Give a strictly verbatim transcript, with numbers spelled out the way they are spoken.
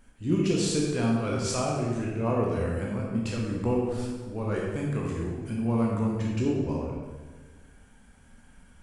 You just sit down by the side of your daughter there and let me tell you both what I think of you and what I'm going to do about it.